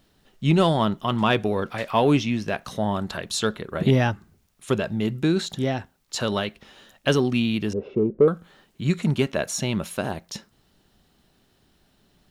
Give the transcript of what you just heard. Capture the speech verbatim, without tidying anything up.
You know, on, on my board, I always use that Klon type circuit, right? Yeah. For that mid boost. Yeah. To like, as a lead, as a shaper, you can get that same effect